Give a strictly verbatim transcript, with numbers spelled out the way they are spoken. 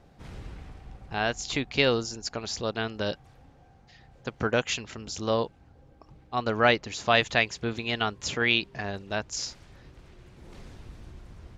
Uh, that's two kills, and it's going to slow down the the production from Zlo. On the right, there's five tanks moving in on three, and that's